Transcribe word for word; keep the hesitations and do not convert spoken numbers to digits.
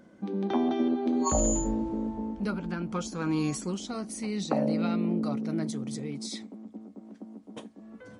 Dobar dan, poštovani slušalci, želi vam Gordana Đurđević.